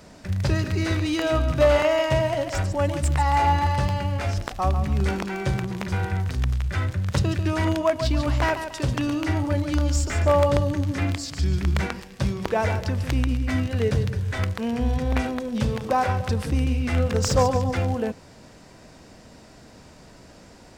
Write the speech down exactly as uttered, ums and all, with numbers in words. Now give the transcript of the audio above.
to give your best when it's asked of you, to do what you have to do when you're supposed to. You've got to feel it, mm, you've got to feel the soul.